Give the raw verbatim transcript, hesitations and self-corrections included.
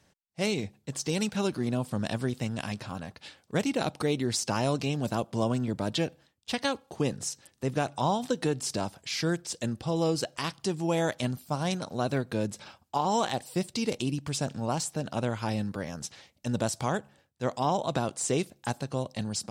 Hey, it's Danny Pellegrino from Everything Iconic. Ready to upgrade your style game without blowing your budget? Check out Quince. They've got all the good stuff, shirts and polos, activewear, and fine leather goods, all at fifty to eighty percent less than other high-end brands. And the best part? They're all about safe, ethical, and responsible.